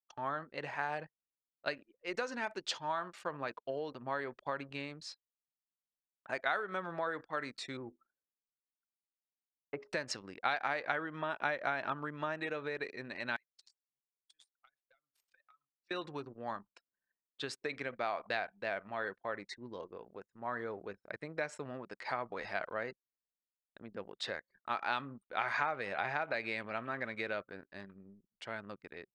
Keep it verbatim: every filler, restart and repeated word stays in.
charm it had. Like, it doesn't have the charm from, like, old Mario Party games. Like, I remember Mario Party two extensively. I I I remi I I I'm reminded of it, and and I just just I I'm filled with warmth just thinking about that that Mario Party two logo with Mario with I think that's the one with the cowboy hat, right? Let me double check. I I'm I have it. I have that game, but I'm not gonna get up and and try and look at it.